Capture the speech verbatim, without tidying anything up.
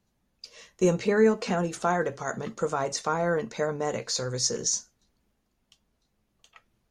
The Imperial County Fire Department provides fire and paramedic services.